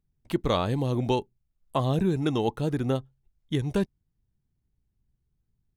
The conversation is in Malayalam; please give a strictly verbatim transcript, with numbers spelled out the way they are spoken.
ക്ക് പ്രായമാകുമ്പോ ആരും എന്നെ നോക്കാതിരുന്നാ എന്താ